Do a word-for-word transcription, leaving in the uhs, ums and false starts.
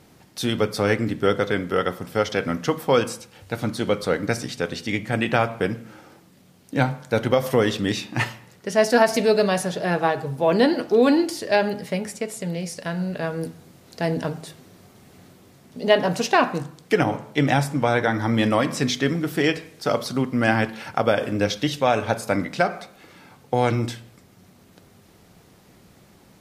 zu überzeugen, die Bürgerinnen und Bürger von Förstetten und Schupfholst davon zu überzeugen, dass ich der richtige Kandidat bin. Ja, darüber freue ich mich. Das heißt, du hast die Bürgermeisterwahl gewonnen und ähm, fängst jetzt demnächst an, ähm, dein Amt, in dein Amt zu starten. Genau. Im ersten Wahlgang haben mir neunzehn Stimmen gefehlt zur absoluten Mehrheit, aber in der Stichwahl hat es dann geklappt und